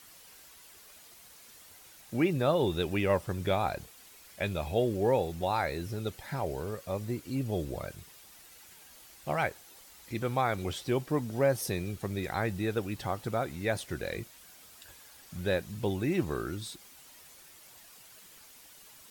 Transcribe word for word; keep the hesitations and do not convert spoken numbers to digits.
We know that we are from God, and the whole world lies in the power of the evil one. All right, keep in mind, we're still progressing from the idea that we talked about yesterday, that believers